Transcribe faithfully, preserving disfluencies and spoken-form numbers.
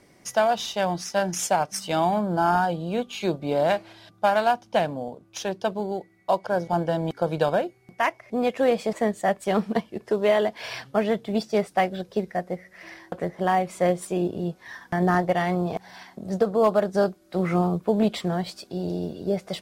Stała się sensacją na YouTubie parę lat temu. Czy to był okres pandemii covidowej? Tak, nie czuję się sensacją na YouTubie, ale może rzeczywiście jest tak, że kilka tych, tych live sesji i nagrań zdobyło bardzo dużą publiczność i jest też